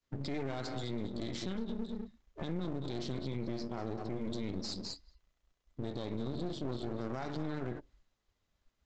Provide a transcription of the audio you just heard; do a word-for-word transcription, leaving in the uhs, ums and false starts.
K R A S gene mutation and no mutation in these other three genes. The diagnosis was vaginal